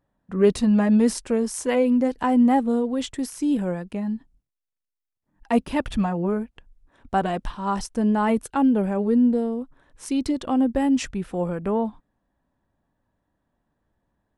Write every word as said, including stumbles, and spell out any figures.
written my mistress saying that I never wished to see her again. I kept my word, but I passed the nights under her window, seated on a bench before her door.